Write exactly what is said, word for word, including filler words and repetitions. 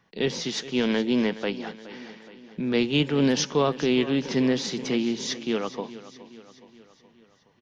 Ez zizkion egin epaiak. Begirunezkoak iruditzen ez zitzaizkiolako.